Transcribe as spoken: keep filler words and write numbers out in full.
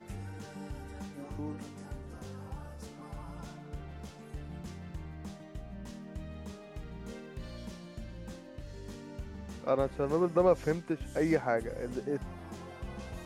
انا عشان الراجل ده ما فهمتش اي حاجه.